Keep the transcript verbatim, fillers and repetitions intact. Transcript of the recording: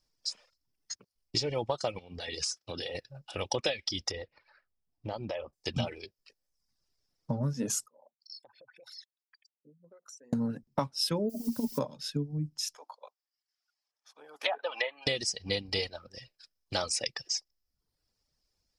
非常におバカな問題ですので、あの、答えを聞いて、なんだよってなる。あ、マジですか。小学生のね、あ、小ごとか、小いちとか、そういうわいや、けで。でも年齢ですね。年齢なので、何歳かです。